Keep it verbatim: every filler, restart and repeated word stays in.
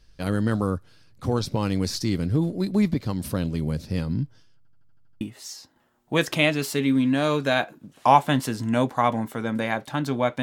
I remember corresponding with Steven, who we, we've become friendly with him. With Kansas City, we know that offense is no problem for them. They have tons of weapons.